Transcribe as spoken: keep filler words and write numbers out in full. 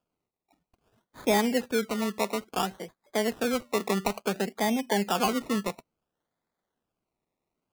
Se han descrito muy pocos casos, todos ellos por contacto cercano con caballos sin tocar.